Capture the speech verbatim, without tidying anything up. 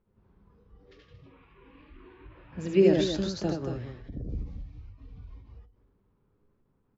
Сбер, что с тобой?